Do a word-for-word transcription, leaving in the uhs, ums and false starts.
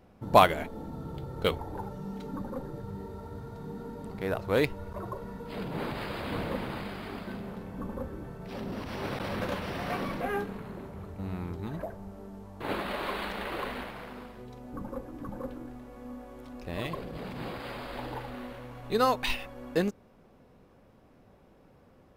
Bugger. Go. Okay, that way. Mm-hmm. Okay. You know, in